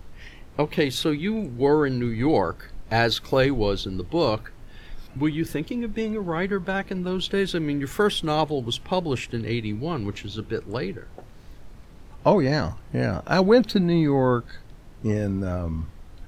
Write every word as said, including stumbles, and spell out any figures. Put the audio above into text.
Okay, so you were in New York, as Clay was in the book. Were you thinking of being a writer back in those days? I mean, your first novel was published in eighty-one, which is a bit later. Oh, yeah, yeah. I went to New York in um,